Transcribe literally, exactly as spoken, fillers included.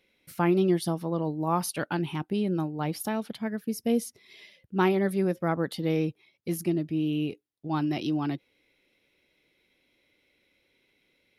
finding yourself a little lost or unhappy in the lifestyle photography space, my interview with Robert today is going to be one that you want to